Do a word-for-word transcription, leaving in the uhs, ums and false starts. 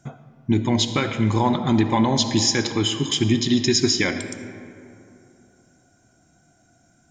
ne pense pas qu'une grande indépendance puisse être source d'utilité sociale.